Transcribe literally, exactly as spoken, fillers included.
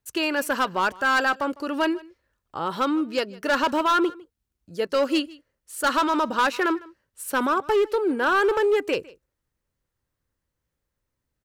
वयस्केन सह वार्तालापं कुर्वन् अहं व्यग्रः भवामि, यतो हि सः मम भाषणं समापयितुं न अनुमन्यते।